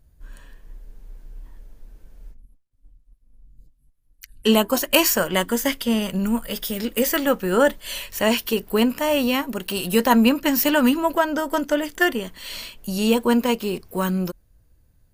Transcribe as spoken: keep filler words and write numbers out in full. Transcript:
La cosa, eso, la cosa es que no, es que eso es lo peor. ¿Sabes qué cuenta ella? Porque yo también pensé lo mismo cuando contó la historia. Y ella cuenta que cuando